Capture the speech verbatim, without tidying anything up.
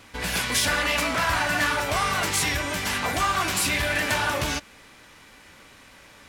We're shining bright and I want you, I want you to know.